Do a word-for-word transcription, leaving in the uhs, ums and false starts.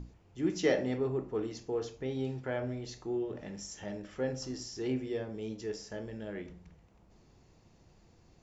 Joo Chiat Neighbourhood Police Post, Peiying Primary School and Saint Francis Xavier Major Seminary.